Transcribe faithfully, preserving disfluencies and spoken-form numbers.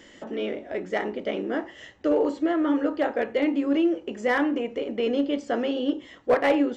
अपने एग्ज़ाम के टाइम में। तो उसमें हम हम लोग क्या करते हैं, ड्यूरिंग एग्ज़ाम देते देने के समय ही व्हाट आई यूज